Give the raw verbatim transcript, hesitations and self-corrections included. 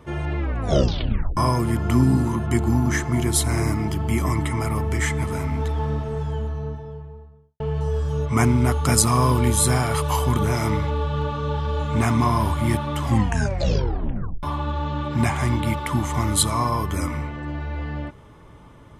آی دور به گوش میرسند بی آنکه مرا بشنوند. من نه غزالی زخم خوردم، نه ماهی تنگی، نهنگی طوفان زادم.